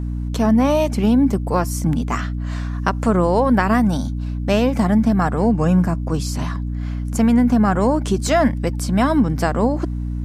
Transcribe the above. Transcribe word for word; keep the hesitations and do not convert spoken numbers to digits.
견의 드림 듣고 왔습니다. 앞으로 나란히 매일 다른 테마로 모임 갖고 있어요. 재밌는 테마로 기준 외치면 문자로